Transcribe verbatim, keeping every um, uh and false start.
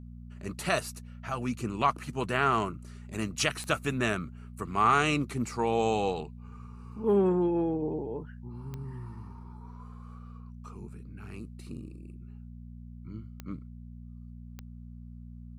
and test how we can lock people down and inject stuff in them for mind control. Ooh. COVID nineteen. Mm-hmm.